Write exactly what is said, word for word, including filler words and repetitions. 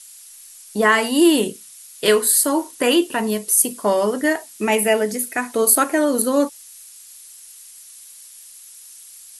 E aí eu soltei para minha psicóloga, mas ela descartou, só que ela usou